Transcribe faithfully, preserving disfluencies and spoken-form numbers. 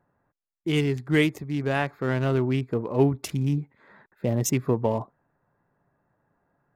It is great to be back for another week of O T Fantasy Football.